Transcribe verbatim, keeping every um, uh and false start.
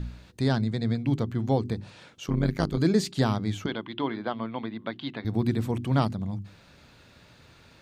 anni viene venduta più volte sul mercato delle schiavi. I suoi rapitori le danno il nome di Bakita, che vuol dire fortunata, ma non